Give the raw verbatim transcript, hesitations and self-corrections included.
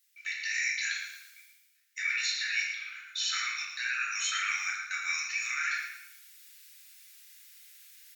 toimenpiteitä ja ministeri Sammutella osa-aluetta valtiolle.